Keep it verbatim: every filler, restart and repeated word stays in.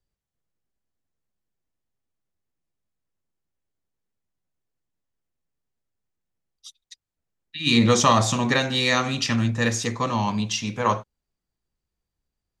Sì, lo so, sono grandi amici, hanno interessi economici, però